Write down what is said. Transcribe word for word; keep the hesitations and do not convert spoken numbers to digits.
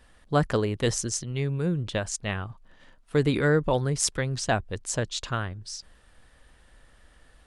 Luckily, this is a new moon just now, for the herb only springs up at such times.